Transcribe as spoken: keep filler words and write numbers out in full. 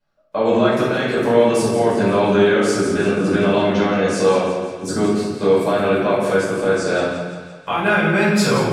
I would like to thank you for all the support in all the years. It's been, it's been a long journey, so it's good to finally talk face to face, yeah. I know, mental.